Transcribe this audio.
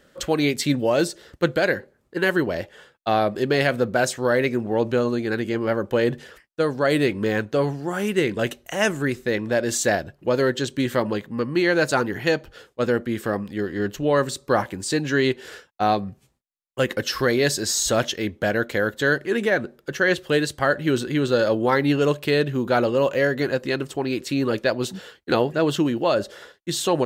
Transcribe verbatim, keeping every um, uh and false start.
twenty eighteen was, but better in every way. Um, it may have the best writing and world building in any game I've ever played. The writing, man, the writing, like everything that is said, whether it just be from like Mimir that's on your hip, whether it be from your, your dwarves, Brock and Sindri, um, like Atreus is such a better character. And again, Atreus played his part. He was he was a, a whiny little kid who got a little arrogant at the end of twenty eighteen. Like that was, you know, that was who he was. He's so much